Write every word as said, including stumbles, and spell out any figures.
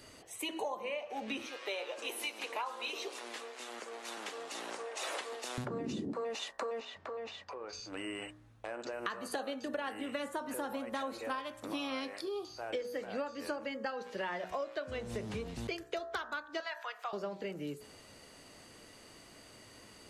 Se correr, o bicho pega. E se ficar, o bicho... Push, push, push, push. Push me. Absorvente do Brasil versus absorvente da Austrália. Quem é aqui? Esse aqui é o absorvente da Austrália. Olha o tamanho disso aqui. Tem que ter o tabaco de elefante pra usar um trem desse.